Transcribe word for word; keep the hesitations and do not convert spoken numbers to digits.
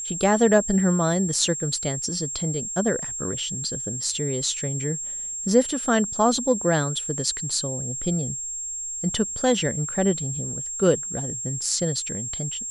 She gathered up in her mind the circumstances attending other apparitions of the mysterious stranger, as if to find plausible grounds for this consoling opinion, and took pleasure in crediting him with good rather than sinister intentions.